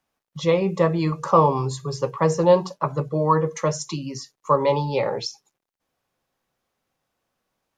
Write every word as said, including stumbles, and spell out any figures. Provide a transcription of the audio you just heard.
J. W. Combs was the president of the board of trustees for many years.